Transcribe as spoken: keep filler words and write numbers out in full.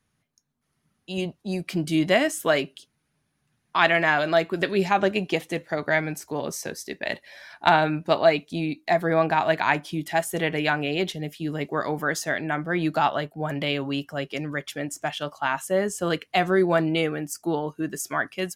you you can do this. Like, I don't know. And like that we had like a gifted program in school is so stupid. Um, but like you, everyone got like I Q tested at a young age. And if you like were over a certain number, you got like one day a week, like enrichment special classes. So like everyone knew in school who the smart kids